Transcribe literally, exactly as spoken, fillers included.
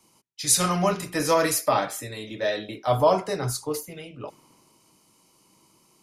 Ci sono molti tesori sparsi nei livelli, a volte nascosti nei blocchi.